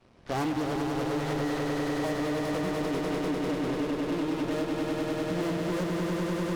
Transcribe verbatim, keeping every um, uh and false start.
काम जो है